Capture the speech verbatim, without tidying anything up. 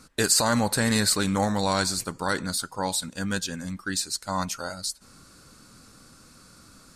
It simultaneously normalizes the brightness across an image and increases contrast.